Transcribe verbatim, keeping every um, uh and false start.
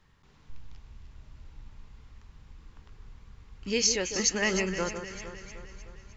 еще смешной анекдот